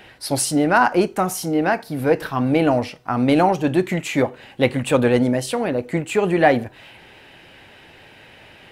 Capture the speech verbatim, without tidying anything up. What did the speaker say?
Son cinéma est un cinéma qui veut être un mélange, un mélange de deux cultures, la culture de l'animation et la culture du live.